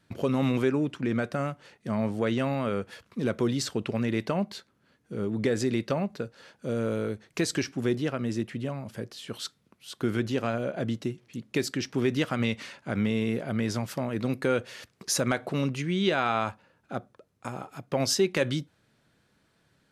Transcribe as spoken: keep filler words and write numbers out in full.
En prenant mon vélo tous les matins et en voyant euh, la police retourner les tentes euh, ou gazer les tentes, euh, qu'est-ce que je pouvais dire à mes étudiants en fait sur ce, ce que veut dire euh, habiter? Puis qu'est-ce que je pouvais dire à mes à mes à mes enfants? Et donc euh, ça m'a conduit à à, à, à penser qu'habiter